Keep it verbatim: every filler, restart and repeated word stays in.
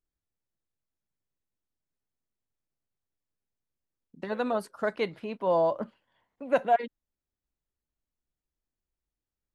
They're the most crooked people that I